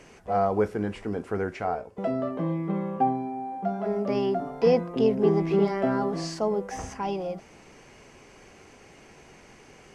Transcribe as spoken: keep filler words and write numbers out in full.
uh, with an instrument for their child. When they did give me the piano, I was so excited.